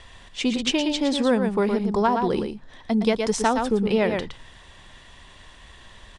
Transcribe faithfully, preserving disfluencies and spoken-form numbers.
She'd change his room for him gladly, and get the south room aired.